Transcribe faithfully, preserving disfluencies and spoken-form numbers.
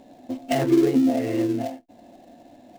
every man